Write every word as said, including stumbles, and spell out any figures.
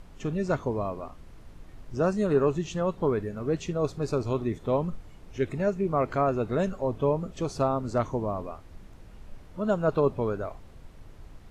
čo nezachováva. Zazneli rozličné odpovede, no väčšinou sme sa zhodli v tom, že kňaz by mal kázať len o tom, čo sám zachováva. On nám na to odpovedal: